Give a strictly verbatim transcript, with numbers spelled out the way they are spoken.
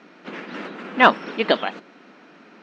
No, you go first.